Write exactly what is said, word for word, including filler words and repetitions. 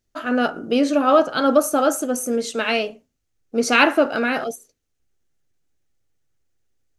انا بيشرح اهوت، انا باصه بس بس مش معاه، مش عارفه ابقى معاه اصلا.